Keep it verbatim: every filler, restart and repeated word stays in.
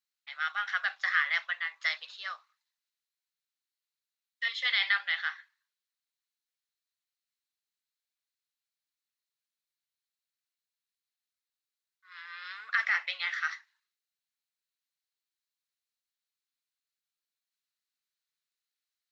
ไหนมาบ้างคะแบบจะหาแรงบันดาลใจไปเที่ยวช่วยช่วยแนะนำหน่อยค่ะอืมอากาศเป็นไงคะ